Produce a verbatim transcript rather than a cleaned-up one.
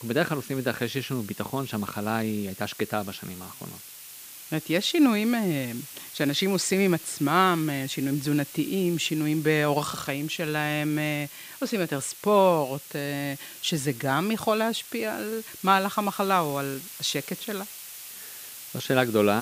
אנחנו בדרך כלל עושים את זה אחרי שיש לנו ביטחון שהמחלה היא הייתה שקטה בשנים האחרונות. זאת אומרת, יש שינויים שאנשים עושים עם עצמם, שינויים תזונתיים, שינויים באורח החיים שלהם, עושים יותר ספורט, שזה גם יכול להשפיע על מהלך המחלה או על השקט שלה? זו שאלה גדולה.